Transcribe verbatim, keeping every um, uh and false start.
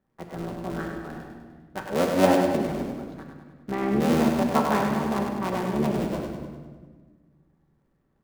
حتی ما کمک کنم و عضوی از زندگی باشم. معنی اتفاق برای از کلمه نمیده.